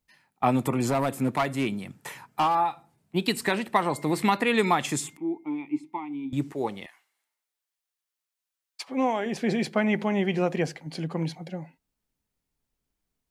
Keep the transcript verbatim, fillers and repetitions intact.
натурализовать в нападении. А, Никита, скажите, пожалуйста, вы смотрели матч Испания-Япония? Ну, Испания-Япония видел отрезками, целиком не смотрел.